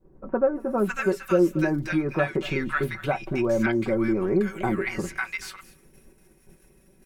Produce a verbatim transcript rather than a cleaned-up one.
For those of us that those don't know that geographically, don't know geographically exactly where Mongolia, exactly where Mongolia is, and its sort of